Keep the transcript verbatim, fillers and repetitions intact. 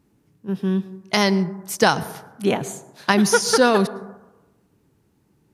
Mm-hmm. And stuff. Yes. I'm so